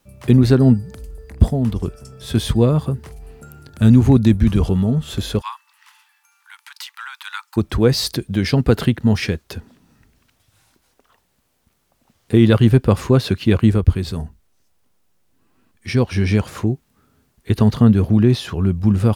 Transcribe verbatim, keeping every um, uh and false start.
Et nous allons prendre ce soir un nouveau début de roman. Ce sera Le Petit Bleu de la Côte Ouest de Jean-Patrick Manchette. Et il arrivait parfois ce qui arrive à présent. Georges Gerfaut est en train de rouler sur le boulevard